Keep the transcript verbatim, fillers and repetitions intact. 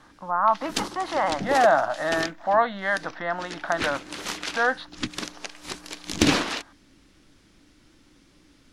Wow, big decision. Yeah, and for a year, the family kind of searched